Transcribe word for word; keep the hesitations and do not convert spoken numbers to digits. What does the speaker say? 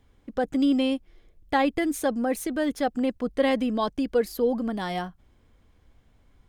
पत्नी ने Titan submersible च अपने पुत्तरै दी मौती पर सोग मनाया।